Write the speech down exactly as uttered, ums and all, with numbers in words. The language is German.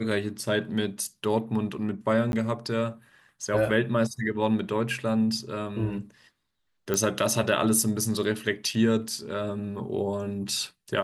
erfolgreiche Zeit mit Dortmund und mit Bayern gehabt, ja. Ist ja auch Ja. Weltmeister geworden mit Deutschland. Ähm, Mhm. deshalb, das hat er alles so ein bisschen so reflektiert. Ähm, und ja.